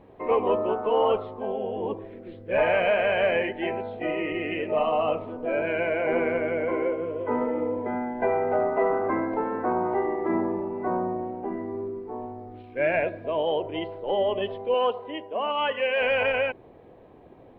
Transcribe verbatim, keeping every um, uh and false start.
Кому-то точку жде дівчина жде. Вже за обрій сонечко сідає.